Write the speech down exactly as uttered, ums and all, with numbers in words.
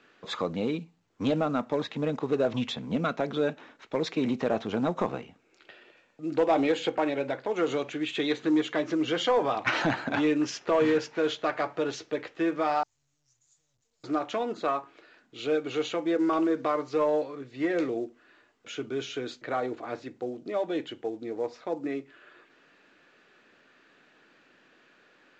wschodniej nie ma na polskim rynku wydawniczym, nie ma także w polskiej literaturze naukowej. Dodam jeszcze, panie redaktorze, że oczywiście jestem mieszkańcem Rzeszowa, więc to jest też taka perspektywa znacząca, że w Rzeszowie mamy bardzo wielu przybyszy z krajów Azji Południowej czy Południowo-Wschodniej.